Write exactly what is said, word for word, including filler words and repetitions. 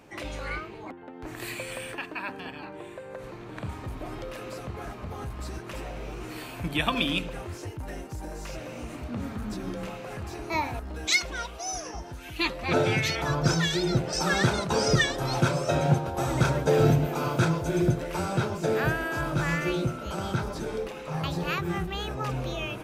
Yummy.